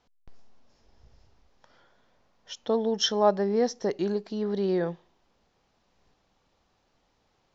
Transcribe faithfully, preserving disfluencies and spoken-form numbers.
что лучше лада веста или к еврею